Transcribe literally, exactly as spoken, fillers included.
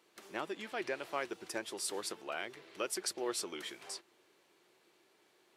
Now that you've identified the potential source of lag, let's explore solutions.